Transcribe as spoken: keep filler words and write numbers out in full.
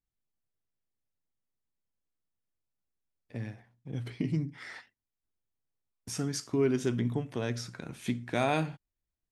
É, é bem. São escolhas, é bem complexo, cara. Ficar.